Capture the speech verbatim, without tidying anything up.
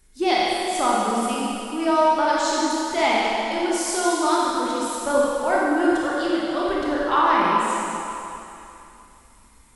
Yes, sobbed Lucy. We all thought she was dead. It was so long before she spoke or moved or even opened her eyes.